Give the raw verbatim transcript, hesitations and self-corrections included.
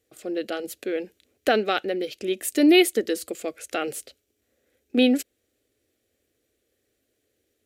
von de Tanzbühn. Dann wart nämlich glicks de nächste Discofox tanzt. Min